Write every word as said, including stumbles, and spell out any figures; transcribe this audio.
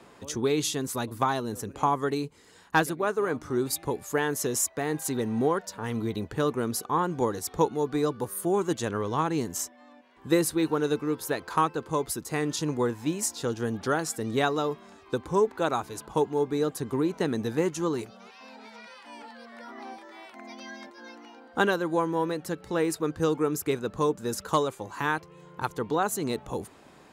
situations like violence and poverty. As the weather improves, Pope Francis spends even more time greeting pilgrims on board his Popemobile before the general audience. This week, one of the groups that caught the Pope's attention were these children dressed in yellow. The Pope got off his Popemobile to greet them individually. Another warm moment took place when pilgrims gave the Pope this colorful hat. After blessing it, Pope